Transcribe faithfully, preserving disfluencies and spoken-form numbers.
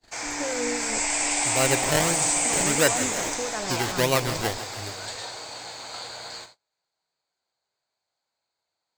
By the time he read it, he was well on his way.